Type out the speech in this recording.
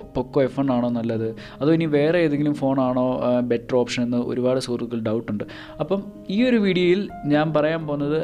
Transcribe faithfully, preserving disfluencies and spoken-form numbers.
Poco F one ആണോ നല്ലത്, അതോ ഇനി വേറെ ഏതെങ്കിലും ഫോണാണോ ബെറ്റർ ഓപ്ഷൻ എന്ന് ഒരുപാട് സുഹൃത്തുക്കൾ ഡൗട്ടുണ്ട്. അപ്പം ഈ ഒരു വീഡിയോയിൽ ഞാൻ പറയാൻ പോകുന്നത്